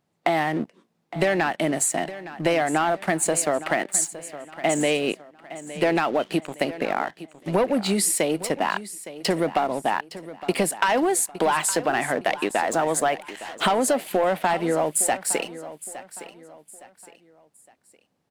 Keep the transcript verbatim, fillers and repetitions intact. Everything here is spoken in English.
and they're not innocent. They are not a princess or a prince, and they they're not what people think they are. What would you say to that, to rebuttal that? Because I was blasted when I heard that, you guys. I was like, how is a four or five year old sexy?